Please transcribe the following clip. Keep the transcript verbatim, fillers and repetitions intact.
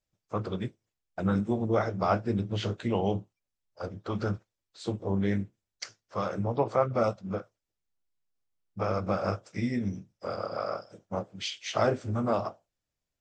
الفتره دي. انا اليوم الواحد بعدي ال اتناشر كيلو اهو التوتال الصبح وليل. فالموضوع فعلا بقى بقى, بقى, بقى تقيل. بقى مش مش عارف ان انا